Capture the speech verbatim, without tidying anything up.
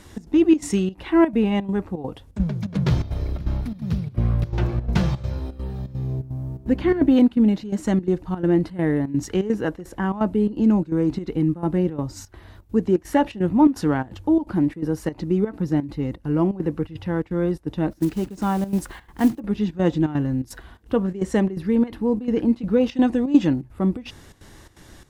B B C Caribbean Report. The Caribbean Community Assembly of Parliamentarians is at this hour being inaugurated in Barbados. With the exception of Montserrat, all countries are set to be represented, along with the British territories, the Turks and Caicos Islands and the British Virgin Islands. Top of the Assembly's remit will be the integration of the region from British